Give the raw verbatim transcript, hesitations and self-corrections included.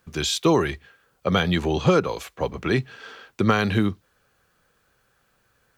this story, a man you've all heard of, probably, the man who...